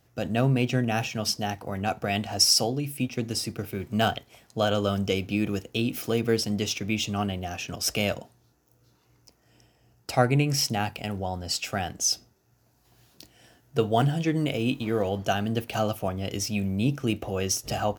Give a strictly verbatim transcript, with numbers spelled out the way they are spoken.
but no major national snack or nut brand has solely featured the superfood nut, let alone debuted with eight flavors and distribution on a national scale. Targeting snack and wellness trends. The one hundred eight-year-old Diamond of California is uniquely poised to help